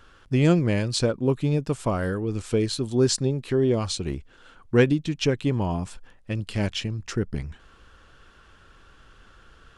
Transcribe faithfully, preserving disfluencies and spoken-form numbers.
The young man sat looking at the fire with a face of listening curiosity, ready to check him off and catch him tripping.